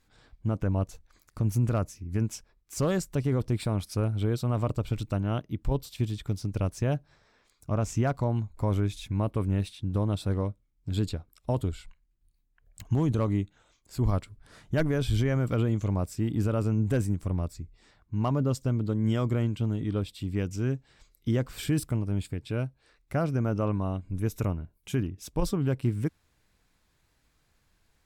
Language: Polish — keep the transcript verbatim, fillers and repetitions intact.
na temat koncentracji. Więc co jest takiego w tej książce, że jest ona warta przeczytania i po co ćwiczyć koncentrację oraz jaką korzyść ma to wnieść do naszego życia? Otóż, mój drogi słuchaczu, jak wiesz, żyjemy w erze informacji i zarazem dezinformacji. Mamy dostęp do nieograniczonej ilości wiedzy i jak wszystko na tym świecie, każdy medal ma dwie strony, czyli sposób, w jaki wy